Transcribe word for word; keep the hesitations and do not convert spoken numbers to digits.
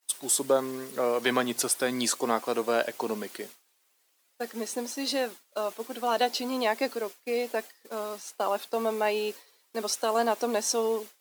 způsobem vymanit se z té nízkonákladové ekonomiky? Tak myslím si, že pokud vláda činí nějaké kroky, tak stále v tom mají, nebo stále na tom nesou